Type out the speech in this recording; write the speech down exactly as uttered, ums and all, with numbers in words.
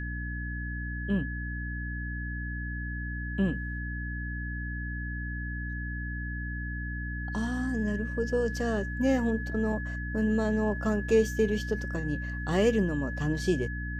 うん。うん。ああ、なるほど。じゃあね、本当の、うんまあ、あの、関係している人とかに会えるのも楽しいです